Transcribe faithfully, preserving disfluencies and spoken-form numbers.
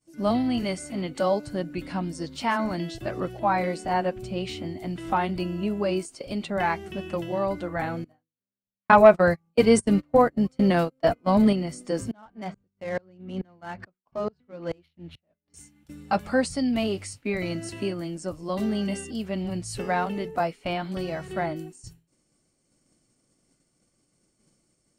Loneliness in adulthood becomes a challenge that requires adaptation and finding new ways to interact with the world around them. However, it is important to note that loneliness does not necessarily mean a lack of close relationships. A person may experience feelings of loneliness even when surrounded by family or friends.